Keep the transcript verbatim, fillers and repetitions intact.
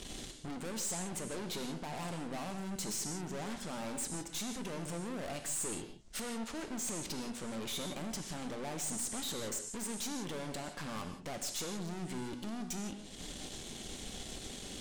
Reverse signs of aging by adding volume to smooth laugh lines with Juvederm Velour X C. For important safety information and to find a licensed specialist, visit Juvederm dot com. That's J U V E D